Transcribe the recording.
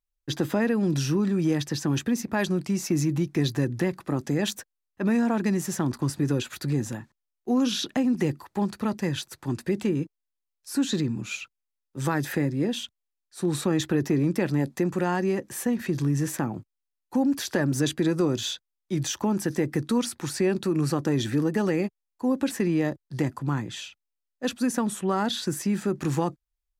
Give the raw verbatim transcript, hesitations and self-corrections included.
Sexta-feira, um de julho, e estas são as principais notícias e dicas da D E C O Proteste, a maior organização de consumidores portuguesa. Hoje, em D E C O ponto proteste ponto pt, sugerimos: vai de férias? Soluções para ter internet temporária sem fidelização. Como testamos aspiradores e descontos até catorze por cento nos hotéis Vila Galé com a parceria D E C O mais. A exposição solar excessiva provoca